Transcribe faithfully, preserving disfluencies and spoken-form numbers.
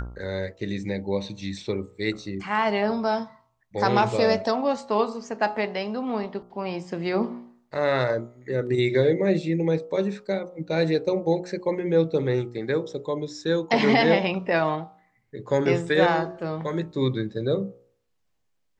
é, aqueles negócios de sorvete, Caramba, camafeu é bomba. tão gostoso, você tá perdendo muito com isso, viu? Ah, minha amiga, eu imagino, mas pode ficar à vontade. É tão bom que você come o meu também, entendeu? Você come o seu, come o meu, É, então, e come o seu, exato. come tudo, entendeu?